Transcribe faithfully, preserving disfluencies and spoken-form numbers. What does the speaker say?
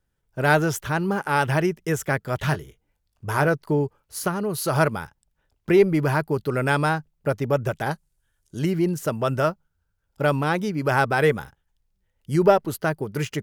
राजस्थानमा आधारित यसका कथाले भारतको सानो सहरमा प्रेम विवाहको तुलनामा प्रतिबद्धता, लिभ इन सम्बन्ध र मागी विवाहबारेमा युवा पुस्ताको दृष्टिकोण